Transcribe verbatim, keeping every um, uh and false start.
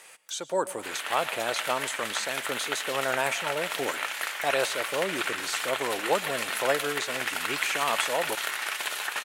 Support for this podcast comes from San Francisco International Airport. At S F O, you can discover award-winning flavors and unique shops all before